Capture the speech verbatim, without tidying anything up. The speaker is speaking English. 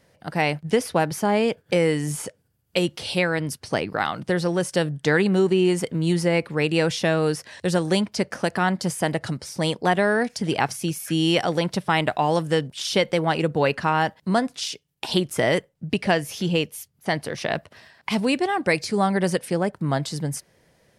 Okay, this website is a Karen's playground. There's a list of dirty movies, music, radio shows. There's a link to click on to send a complaint letter to the F C C, a link to find all of the shit they want you to boycott. Munch hates it because he hates censorship. Have we been on break too long, or does it feel like Munch has been...